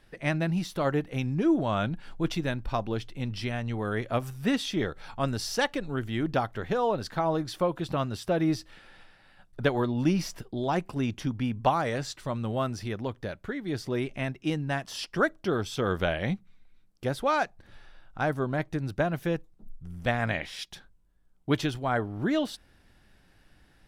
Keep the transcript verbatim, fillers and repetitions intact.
And then he started a new one, which he then published in January of this year. On the second review, Doctor Hill and his colleagues focused on the studies that were least likely to be biased from the ones he had looked at previously. And in that stricter survey, guess what? Ivermectin's benefit vanished, which is why real